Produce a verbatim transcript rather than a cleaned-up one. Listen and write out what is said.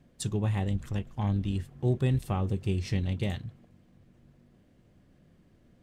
to go ahead and click on the open file location again.